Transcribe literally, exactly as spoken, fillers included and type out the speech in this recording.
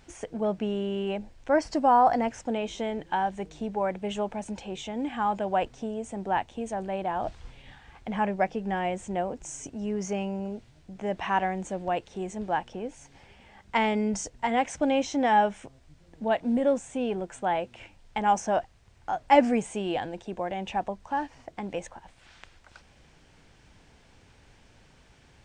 will be, first of all, an explanation of the keyboard visual presentation, how the white keys and black keys are laid out, and how to recognize notes using the patterns of white keys and black keys, and an explanation of what middle C looks like, and also uh, every C on the keyboard, and treble clef and bass clef.